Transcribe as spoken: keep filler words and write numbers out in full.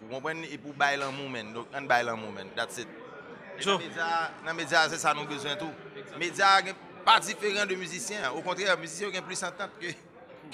Vous comprenez? Et pour bailler un moment, donc on baille un moment, that's it. Dans les médias, c'est ça nous besoin tout. Les médias pas différent de musiciens. Au contraire, les musiciens ont plus d'entente que